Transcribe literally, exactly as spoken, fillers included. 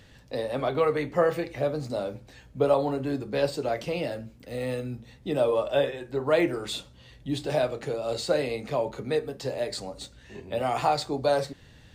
Am I going to be perfect? Heavens no. But I want to do the best that I can. And, you know, uh, the Raiders used to have a, a saying called commitment to excellence. Mm-hmm. And our high school basketball